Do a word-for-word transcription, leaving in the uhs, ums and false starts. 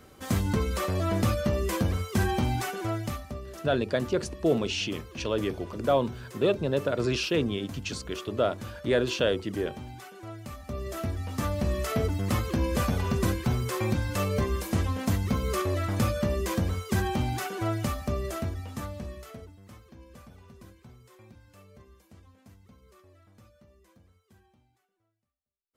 Контекст помощи человеку, когда он дает мне на это разрешение этическое, что да, я разрешаю тебе.